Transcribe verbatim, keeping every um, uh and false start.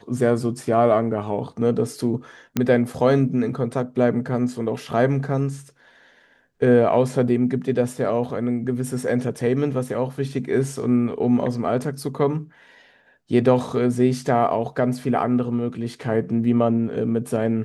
sehr sozial angehaucht, ne? Dass du mit deinen Freunden in Kontakt bleiben kannst und auch schreiben kannst. Äh, außerdem gibt dir das ja auch ein gewisses Entertainment, was ja auch wichtig ist, und, um aus dem Alltag zu kommen. Jedoch äh, sehe ich da auch ganz viele andere Möglichkeiten, wie man äh, mit seinen